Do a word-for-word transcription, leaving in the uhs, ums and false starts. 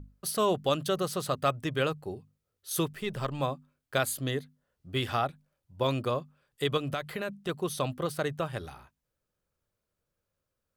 ଷୋଡ଼ଶ ଓ ପଞ୍ଚଦଶ ଶତାବ୍ଦୀ ବେଳକୁ ସୁଫୀ ଧର୍ମ କାଶ୍ମୀର, ବିହାର, ବଙ୍ଗ ଏବଂ ଦାକ୍ଷିଣାତ୍ୟକୁ ସମ୍ପ୍ରସାରିତ ହେଲା ।